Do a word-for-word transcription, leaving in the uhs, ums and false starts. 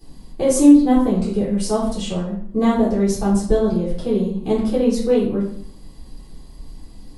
It seemed nothing to get herself to shore, now that the responsibility of Kitty and Kitty's weight were